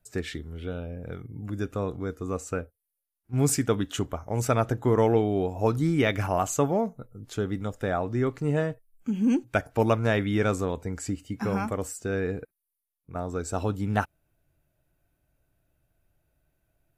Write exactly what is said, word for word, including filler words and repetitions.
teším, že bude to, bude to zase, musí to byť Čupa. On sa na takú rolu hodí, jak hlasovo, čo je vidno v tej audioknihe, mm-hmm. tak podľa mňa aj výrazovo ten ksichtíkom proste naozaj sa hodí na.